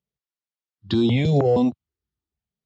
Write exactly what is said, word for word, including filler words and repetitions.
Do you want